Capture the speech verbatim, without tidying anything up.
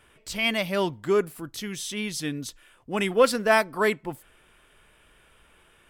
Tannehill good for two seasons when he wasn't that great before.